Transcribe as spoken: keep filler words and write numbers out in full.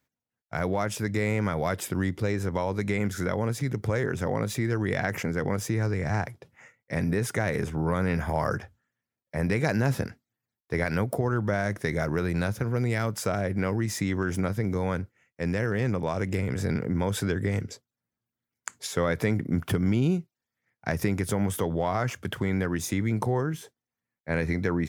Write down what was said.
I watch the game. I watch the replays of all the games because I want to see the players. I want to see their reactions. I want to see how they act. And this guy is running hard. And they got nothing. They got no quarterback. They got really nothing from the outside, no receivers, nothing going. And they're in a lot of games, in most of their games. So I think, to me, I think it's almost a wash between their receiving cores. And I think their re-